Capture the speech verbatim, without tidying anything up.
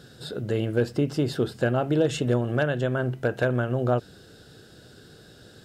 de investiții sustenabile și de un management pe termen lung al